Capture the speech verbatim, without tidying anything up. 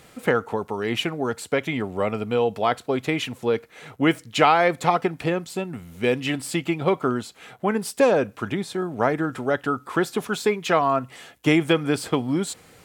Fair Corporation, we're expecting your run-of-the-mill blaxploitation flick with jive-talking pimps and vengeance-seeking hookers, when instead, producer, writer, director Christopher Saint John gave them this hallucination